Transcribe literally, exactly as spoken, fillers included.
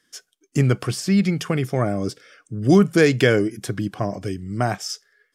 in the preceding twenty-four hours, would they go to be part of a mass